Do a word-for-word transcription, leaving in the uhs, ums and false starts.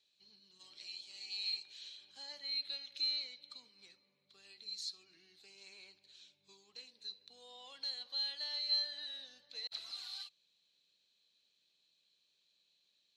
அறைகள் கேட்கும் எப்படி சொல்வேன் உடைந்து போன வளையல்